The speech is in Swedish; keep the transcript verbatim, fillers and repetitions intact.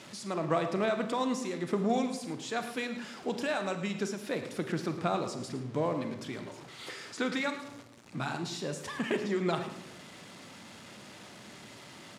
mellan Brighton och Everton, seger för Wolves mot Sheffield och tränarbyteseffekt för Crystal Palace som slog Burnley med tre noll. Slutligen Manchester United.